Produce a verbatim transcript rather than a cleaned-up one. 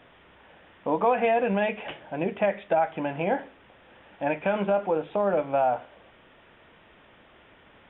We'll go ahead and make a new text document here, and it comes up with a sort of uh,